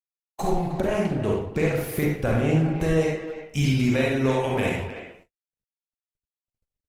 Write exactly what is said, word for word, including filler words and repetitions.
comprendo perfettamente il livello Omè.